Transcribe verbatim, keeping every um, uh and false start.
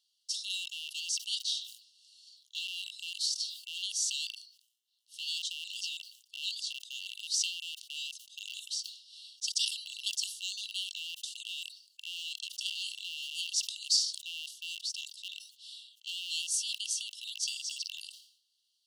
C B C Parties as well.